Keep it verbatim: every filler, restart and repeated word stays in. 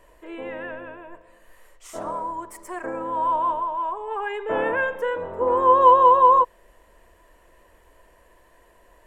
Ihr schaut träumend empor.